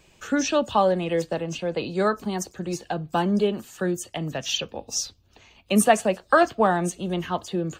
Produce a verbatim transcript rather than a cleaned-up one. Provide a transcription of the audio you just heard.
crucial pollinators that ensure that your plants produce abundant fruits and vegetables. Insects like earthworms even help to improve